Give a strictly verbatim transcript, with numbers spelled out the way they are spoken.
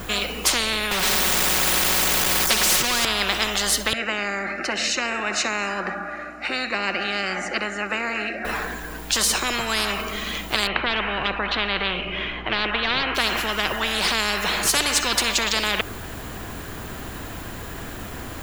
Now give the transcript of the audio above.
to explain and just be there to show a child who God is. It is a very just humbling and incredible opportunity. And I'm beyond thankful that we have Sunday school teachers in our